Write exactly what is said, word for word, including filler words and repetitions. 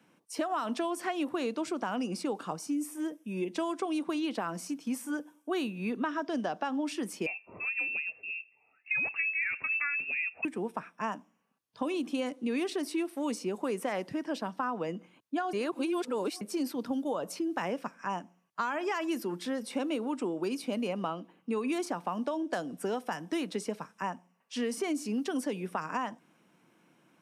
前往州参议会多数党领袖考辛斯与州众议会议长希提斯位于曼哈顿的办公室前追逐法案。同一天，纽约社区服务协会在推特上发文，要求回邮手尽速通过清白法案。而亚裔组织全美屋主维权联盟、纽约小房东等则反对这些法案，指现行政策与法案